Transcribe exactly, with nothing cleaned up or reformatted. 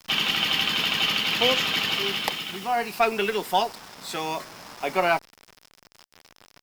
We've already found a little fault, so I got to